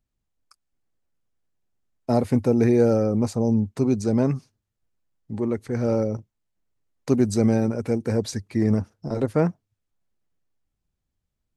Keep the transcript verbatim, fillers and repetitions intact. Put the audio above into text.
عارف انت اللي هي مثلا طيبة زمان، بيقول لك فيها طيبة زمان قتلتها بسكينة، عارفها؟